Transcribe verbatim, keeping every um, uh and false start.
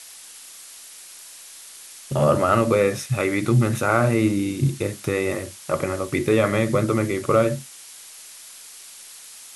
No, hermano, pues ahí vi tus mensajes y este, apenas los vi te llamé, cuéntame qué hay por ahí.